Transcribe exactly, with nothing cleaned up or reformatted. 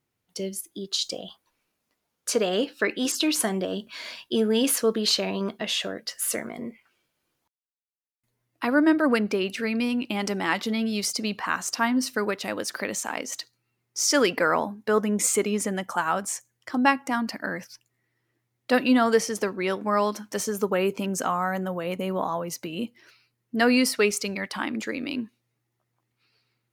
each day. Today, for Easter Sunday, Elise will be sharing a short sermon. I remember when daydreaming and imagining used to be pastimes for which I was criticized. Silly girl, building cities in the clouds. Come back down to earth. Don't you know this is the real world? This is the way things are and the way they will always be. No use wasting your time dreaming.